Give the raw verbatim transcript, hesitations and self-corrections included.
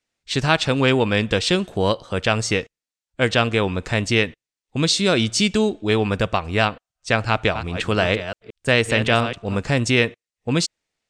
使它成为我们的生活和彰显。二章给我们看见，我们需要以基督为我们的榜样，将它表明出来。在三章，我们看见我们